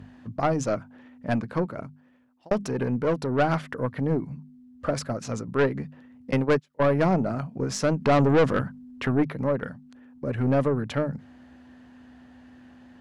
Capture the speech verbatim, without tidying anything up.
Baiza, and the Coca, halted and built a raft or canoe, Prescott says a brig, in which Orellana was sent down the river to reconnoiter, but who never returned.